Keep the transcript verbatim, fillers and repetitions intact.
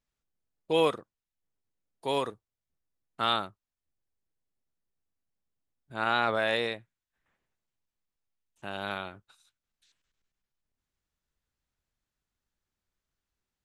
Core. Core. हाँ। हाँ भाई। हाँ।